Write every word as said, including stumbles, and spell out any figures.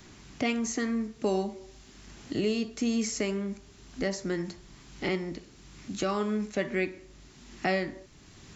Tangsen Po, Lee Ti Seng Desmond, and John Frederick